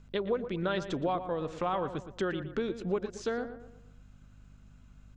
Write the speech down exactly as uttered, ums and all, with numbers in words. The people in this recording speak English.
It wouldn't be nice to walk over the flowers with dirty boots, would it, sir?